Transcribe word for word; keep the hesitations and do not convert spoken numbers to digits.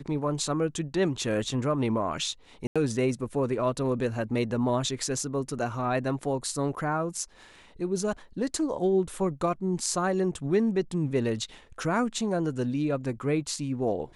me one summer to Dymchurch in Romney Marsh. In those days before the automobile had made the marsh accessible to the Hythe and Folkestone crowds, it was a little old, forgotten, silent, wind-bitten village crouching under the lee of the great sea wall.